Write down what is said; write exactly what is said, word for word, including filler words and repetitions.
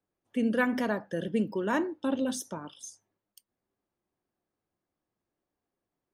Tindran caràcter vinculant per les parts.